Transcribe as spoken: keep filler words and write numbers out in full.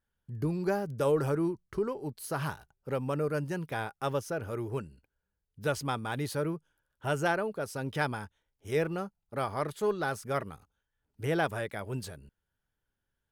डुङ्गा दौडहरू ठुलो उत्साह र मनोरञ्जनका अवसरहरू हुन् जसमा मानिसहरू हजारौँका सङ्ख्यामा हेर्न र हर्षोल्लास गर्न भेला भएका हुन्छन्।